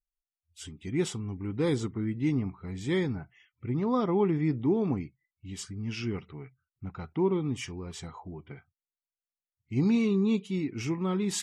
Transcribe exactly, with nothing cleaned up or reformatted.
С интересом наблюдая за поведением хозяина, приняла роль ведомой, если не жертвы, на которую началась охота. Имея некий журналистский